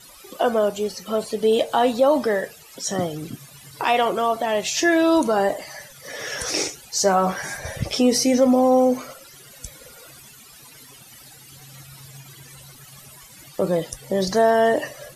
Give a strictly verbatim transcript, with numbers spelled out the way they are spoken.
emoji is supposed to be a yogurt thing. I don't know if that is true, but so can you see them all? Okay, there's that.